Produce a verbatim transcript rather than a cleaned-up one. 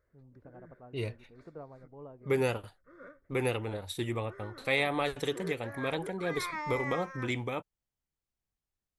yang bisa nggak dapat La Liga Iya, gitu. Itu dramanya bola gitu. benar, benar, benar. Setuju banget, Bang. Kayak Madrid aja kan. Kemarin kan dia habis baru banget beli Mbappe.